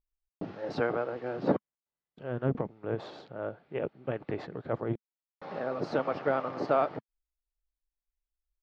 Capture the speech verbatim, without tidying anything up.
Yeah, sorry about that, guys. Uh, no problem, Lewis. Uh, yeah, made a decent recovery. Yeah, I lost so much ground on the start.